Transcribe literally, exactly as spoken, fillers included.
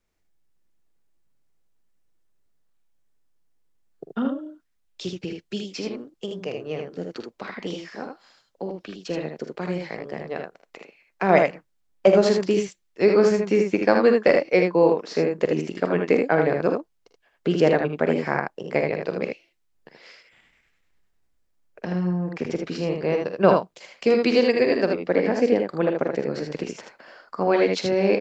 Ah, que te pillen engañando a tu pareja o pillar a tu pareja engañándote. A ver, egocentris- egocentrísticamente, egocentrísticamente hablando, pillar a mi pareja engañándome. Ah, que te pillen engañando. No, que me pillen engañando a mi pareja sería como la parte egocentrista. Como el hecho de